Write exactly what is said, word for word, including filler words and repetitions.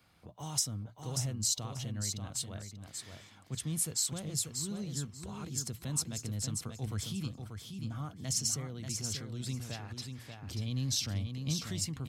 Well, awesome. Go awesome. ahead and stop generating stop that, sweat. generating that sweat, which means that sweat means is that really sweat your is body's really defense, body's mechanism, defense for overheating, for overheating, not necessarily not because necessarily you're losing, because fat, you're losing fat, gaining strength, gaining increasing strength,